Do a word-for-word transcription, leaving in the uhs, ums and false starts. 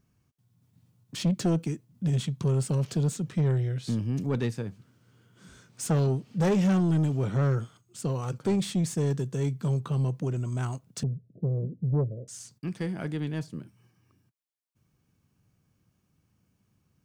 she took it. Then she put us off to the superiors. Mm-hmm. What'd they say? So they handling it with her. So I okay. think she said that they gonna come up with an amount to uh, give us. Okay, I'll give you an estimate.